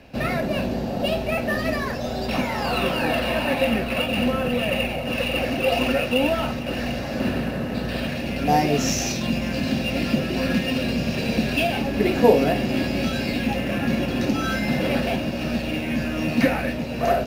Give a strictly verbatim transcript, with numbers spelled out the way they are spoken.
Nice. Pretty cool, right? Got it.